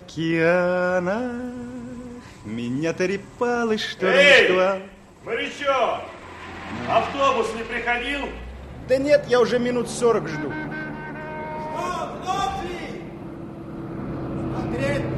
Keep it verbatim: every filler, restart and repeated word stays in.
Киана, меня трепал и что Эй, морячок, автобус не приходил? Да нет, я уже минут сорок жду. Что, хлопцы? Смотреть